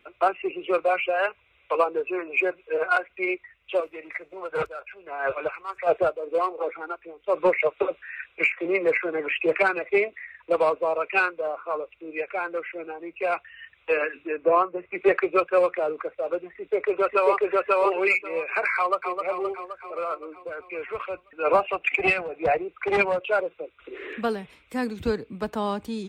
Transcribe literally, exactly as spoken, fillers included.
بەسی زۆر باشە بەڵام لەژێر ئاستی چاودێریکردن بە دەرداچوونە لە هەمان کاتا بەردەوام ڕۆژانە پێنج بۆ شەشسەد پشکنین لە شوێنە گشتیەکانەکەین لە بازاڕەکان لە خاڵە سووریەکان لەو شوێنانی کە دەوام دەستی پێکردوێتەوە کار و کەسابە دەستی پێکردوێتەوە ئەوەی هەر حاڵەت پێشوخت ڕاستە بکرێ و دیاری بکرێەوە چارەسەر بکرێ. بەڵێ کاک دکتۆر بەتەواتی